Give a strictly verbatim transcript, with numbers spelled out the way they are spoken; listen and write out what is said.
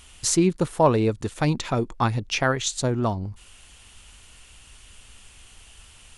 perceived the folly of the faint hope I had cherished so long.